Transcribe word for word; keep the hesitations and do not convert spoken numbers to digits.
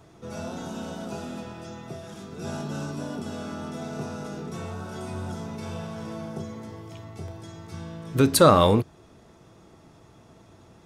The town